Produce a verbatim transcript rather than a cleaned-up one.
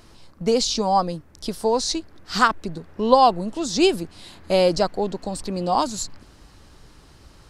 deste homem que fosse rápido, logo, inclusive, é, de acordo com os criminosos,